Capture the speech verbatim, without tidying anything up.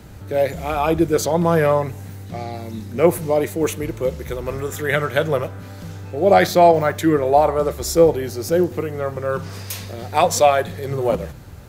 Okay, I, I did this on my own. Um, nobody forced me to put because I'm under the three hundred head limit. But what I saw when I toured a lot of other facilities is they were putting their manure uh, outside into the weather.